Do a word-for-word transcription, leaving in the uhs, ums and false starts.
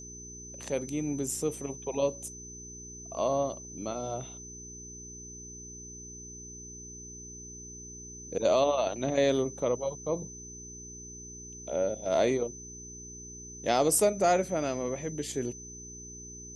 خارجين بالصفر بطولات. اه ما اه نهائي الكاراباو كاب. آه ايوه. يعني بس انت عارف انا ما بحبش